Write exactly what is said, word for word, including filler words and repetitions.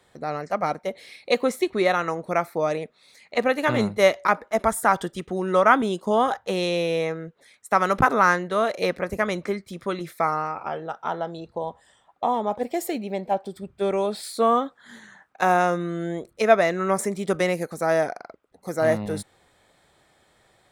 da un'altra parte, e questi qui erano ancora fuori. E Mm. praticamente ha- è passato tipo un loro amico e mm, stavano parlando e praticamente il tipo gli fa al- all'amico: "Oh, ma perché sei diventato tutto rosso?" Ehm, e vabbè, non ho sentito bene che cosa, cosa ha detto Mm.